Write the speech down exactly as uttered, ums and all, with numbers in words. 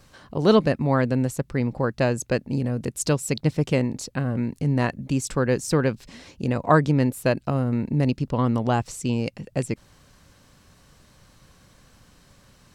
a little bit more than the Supreme Court does, but, you know, that's still significant um, in that these sort of, sort of, you know, arguments that um, many people on the left see as